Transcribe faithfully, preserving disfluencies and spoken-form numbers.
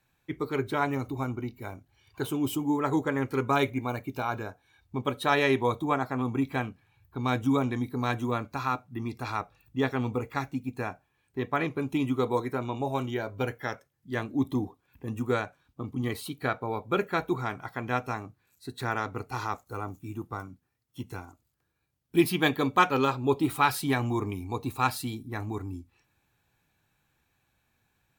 di pekerjaan yang Tuhan berikan. Kita sungguh-sungguh melakukan yang terbaik di mana kita ada, mempercayai bahwa Tuhan akan memberikan kemajuan demi kemajuan, tahap demi tahap. Dia akan memberkati kita. Tapi paling penting juga bahwa kita memohon Dia berkat yang utuh, dan juga mempunyai sikap bahwa berkat Tuhan akan datang secara bertahap dalam kehidupan kita. Prinsip yang keempat adalah motivasi yang murni. Motivasi yang murni.